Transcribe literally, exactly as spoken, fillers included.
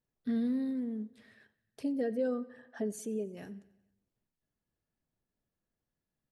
嗯，听着就很吸引人。